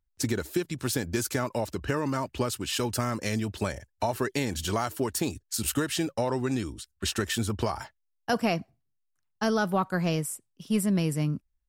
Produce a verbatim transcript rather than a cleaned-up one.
to get a fifty percent discount off the Paramount Plus with Showtime annual plan. Offer ends July fourteenth. Subscription auto-renews. Restrictions apply. Okay. I love Walker Hayes. He's amazing.